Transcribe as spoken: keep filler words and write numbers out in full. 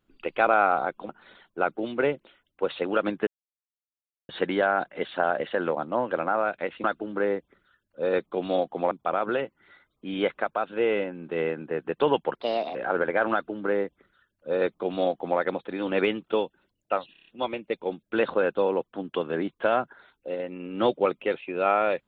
de cara a la cumbre, pues seguramente sería esa, ese eslogan, ¿no? Granada es una cumbre eh, como, como imparable y es capaz de, de, de, de todo, porque albergar una cumbre eh, como, como la que hemos tenido, un evento tan sumamente complejo de todos los puntos de vista, eh, no cualquier ciudad